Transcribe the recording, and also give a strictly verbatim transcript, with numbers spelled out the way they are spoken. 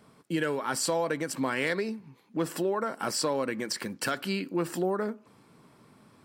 You know, I saw it against Miami with Florida. I saw it against Kentucky with Florida.